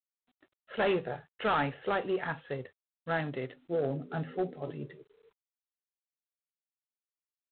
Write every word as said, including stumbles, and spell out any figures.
Flavour, dry, slightly acid, rounded, warm and full-bodied.